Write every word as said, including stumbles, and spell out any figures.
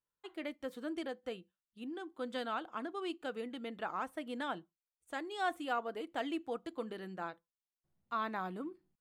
கிடைத்த சுதந்திரத்தை இன்னும் கொஞ்ச நாள் அனுபவிக்க வேண்டுமென்ற ஆசையினால் சந்நியாசியாவதை தள்ளி போட்டுக் கொண்டிருந்தார். ஆனாலும்